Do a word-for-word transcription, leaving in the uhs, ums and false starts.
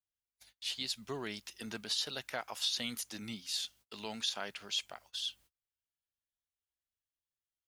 She is buried in the Basilica of Saint Denis alongside her spouse.